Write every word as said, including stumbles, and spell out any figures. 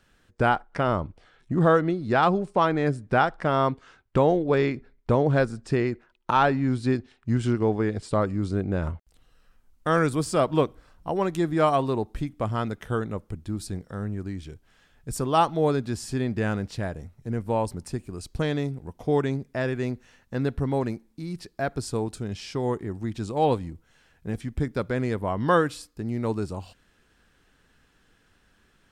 dot com. You heard me, yahoo finance dot com. Don't wait. Don't hesitate. I use it. You should go over there and start using it now. Earners, what's up? Look, I want to give y'all a little peek behind the curtain of producing Earn Your Leisure. It's a lot more than just sitting down and chatting. It involves meticulous planning, recording, editing, and then promoting each episode to ensure it reaches all of you. And if you picked up any of our merch, then you know there's a